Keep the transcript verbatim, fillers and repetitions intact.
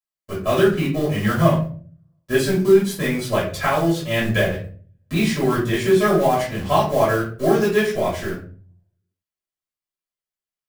with other people in your home. This includes things like towels and bedding. Be sure dishes are washed in hot water or the dishwasher.